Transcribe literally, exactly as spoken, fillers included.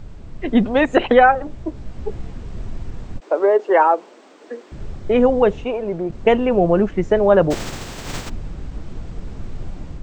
يتمسح يعني. ماشي يا عم. ايه هو الشيء اللي بيتكلم وملوش لسان ولا بق؟